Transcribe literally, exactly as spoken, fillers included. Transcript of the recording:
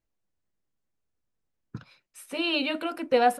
Sí, yo creo que te vas